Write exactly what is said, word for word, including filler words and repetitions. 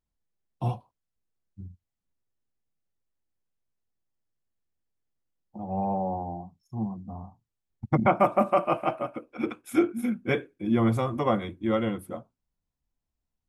あ、うん。ああ、そうなんだ。え、嫁さんとかに言われるんですか？